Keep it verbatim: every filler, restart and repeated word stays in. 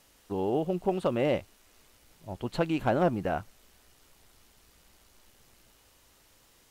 또 홍콩 섬에 어, 도착이 가능합니다.